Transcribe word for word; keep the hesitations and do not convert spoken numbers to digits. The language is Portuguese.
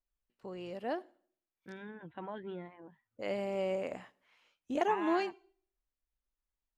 Poeira. Hum, famosinha ela. É... E era Ah, muito.